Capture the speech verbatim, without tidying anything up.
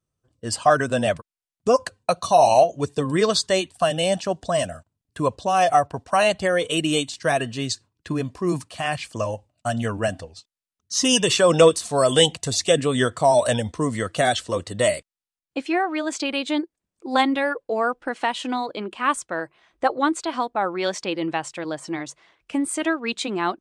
is harder than ever. Book a call with the Real Estate Financial Planner to apply our proprietary eighty-eight strategies to improve cash flow on your rentals. See the show notes for a link to schedule your call and improve your cash flow today. If you're a real estate agent, lender, or professional in Casper that wants to help our real estate investor listeners, consider reaching out